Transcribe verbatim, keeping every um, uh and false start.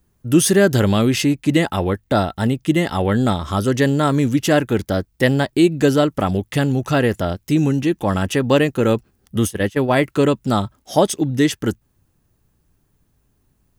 दुसऱ्या धर्माविशीं कितें आवडटा आनी कितें आवडना हाचो जेन्ना आमी विचार करतात तेन्ना एक गजाल प्रामुख्यान मुखार येता ती म्हणजे कोणाचें बरें करप, दुसऱ्याचें वायट करप ना होच उपदेश प्रत्येक